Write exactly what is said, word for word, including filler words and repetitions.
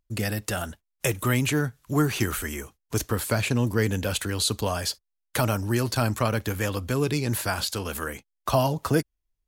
get it done. At Grainger, we're here for you with professional-grade industrial supplies. Count on real-time product availability and fast delivery. Call, click,